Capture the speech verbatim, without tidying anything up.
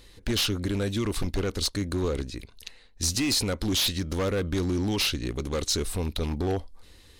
пеших гренадеров императорской гвардии. Здесь, на площади двора Белой лошади, во дворце Фонтенбло,